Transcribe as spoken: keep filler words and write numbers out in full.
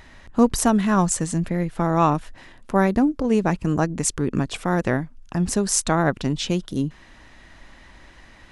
Hope some house isn't very far off, for I don't believe I can lug this brute much farther. I'm so starved and shaky.